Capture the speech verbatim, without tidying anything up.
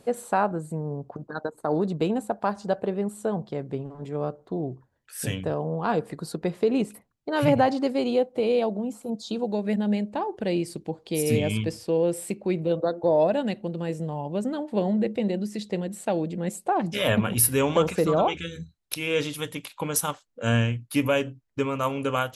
interessadas em cuidar da saúde, bem nessa parte da prevenção, que é bem onde eu atuo. Sim. Então, ah, eu fico super feliz. E, na verdade, deveria ter algum incentivo governamental para isso, porque as Sim. pessoas se cuidando agora, né, quando mais novas, não vão depender do sistema de saúde mais tarde. É, mas isso daí é uma Então, questão seria também ótimo. que, que a gente vai ter que começar, é, que vai demandar um debate